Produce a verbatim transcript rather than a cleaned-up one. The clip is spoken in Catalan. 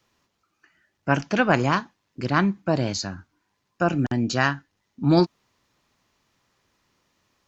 Per treballar, gran peresa; per menjar, molta gana.